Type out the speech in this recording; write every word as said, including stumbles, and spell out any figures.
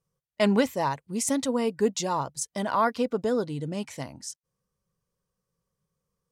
And with that, we sent away good jobs and our capability to make things.